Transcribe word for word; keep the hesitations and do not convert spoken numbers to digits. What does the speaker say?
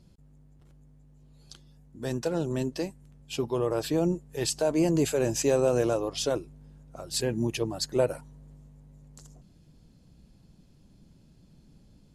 Ventralmente, su coloración está bien diferenciada de la dorsal, al ser mucho más clara.